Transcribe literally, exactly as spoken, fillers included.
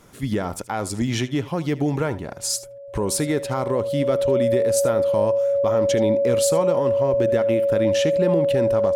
ویت از ویژگی‌های بومرنگ است. پروسه طراحی و تولید استندها و همچنین ارسال آنها به دقیق ترین شکل ممکن توسط